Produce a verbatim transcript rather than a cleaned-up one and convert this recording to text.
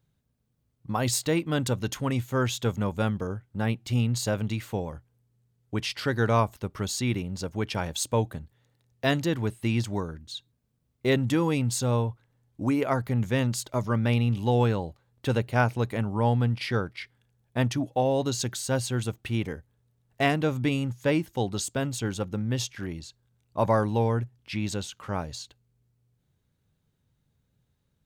My statement of the twenty-first of November, nineteen seventy-four, which triggered off the proceedings of which I have spoken, ended with these words: "In doing so, we are convinced of remaining loyal to the Catholic and Roman Church and to all the successors of Peter, and of being faithful dispensers of the mysteries of our Lord Jesus Christ."